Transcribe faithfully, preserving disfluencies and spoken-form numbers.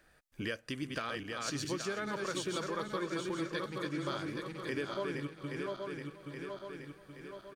Le attività si svolgeranno presso i laboratori del Politecnico di Bari e del Polo